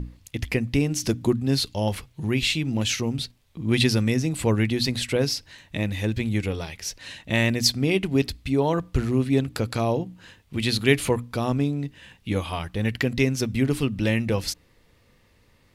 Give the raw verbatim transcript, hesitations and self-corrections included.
It contains the goodness of reishi mushrooms, which is amazing for reducing stress and helping you relax. And it's made with pure Peruvian cacao, which is great for calming your heart. And it contains a beautiful blend of